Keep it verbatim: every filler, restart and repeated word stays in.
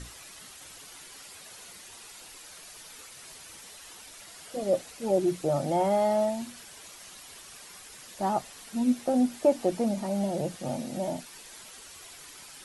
そう、そうですよね。いや、本当にチケット手に入らないですもんね。